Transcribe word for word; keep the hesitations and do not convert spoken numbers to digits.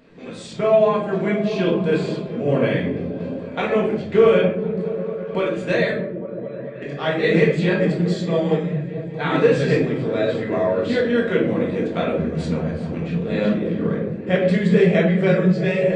Snow off your windshield this morning. I don't know if it's good, but it's there. It, I, it hits you. It's been snowing. Now this hit me for the last few hours. Your, your good morning hits about over the snow has the windshield. Yeah, you're right. Happy Tuesday. Happy Veterans Day.